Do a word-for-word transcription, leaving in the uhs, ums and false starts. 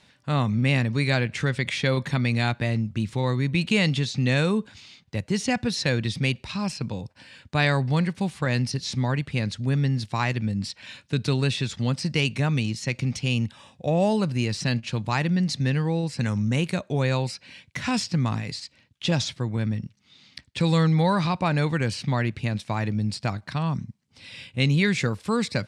Oh man, we got a terrific show coming up, and before we begin, just know that this episode is made possible by our wonderful friends at Smarty Pants Women's Vitamins, the delicious once-a-day gummies that contain all of the essential vitamins, minerals, and omega oils customized just for women. To learn more, hop on over to smarty pants vitamins dot com. And here's your first of